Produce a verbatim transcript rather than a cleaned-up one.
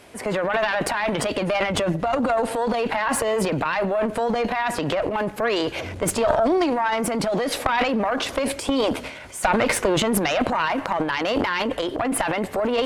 because you're running out of time to take advantage of BOGO full-day passes. You buy one full-day pass, you get one free. This deal only runs until this Friday, March fifteenth. Some exclusions may apply. Call nine eight nine, eight one seven, four eight